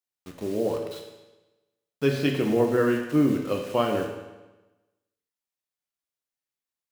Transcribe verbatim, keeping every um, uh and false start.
Rewards. They seek a more varied food of finer